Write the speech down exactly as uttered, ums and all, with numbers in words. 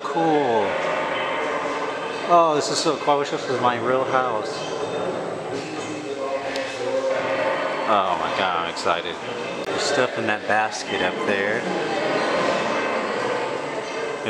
Cool. Oh, this is so cool. I wish this was my real house. Oh my god, I'm excited. There's stuff in that basket up there.